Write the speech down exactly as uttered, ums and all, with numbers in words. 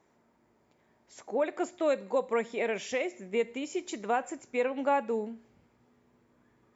сколько стоит gopro hero шесть в две тысячи двадцать первом году